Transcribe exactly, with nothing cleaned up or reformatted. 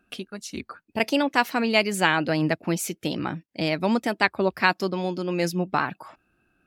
aqui contigo. Para quem não está familiarizado ainda com esse tema, é, vamos tentar colocar todo mundo no mesmo barco.